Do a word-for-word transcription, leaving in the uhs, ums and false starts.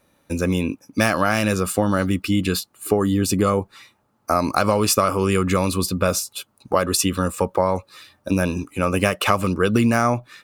I mean, Matt Ryan as a former M V P just four years ago. Um, I've always thought Julio Jones was the best wide receiver in football. And then, you know, they got Calvin Ridley now,